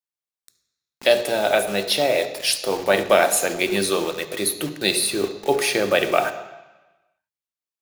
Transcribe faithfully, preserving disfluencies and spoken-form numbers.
Это означает, что борьба с организованной преступностью – общая борьба.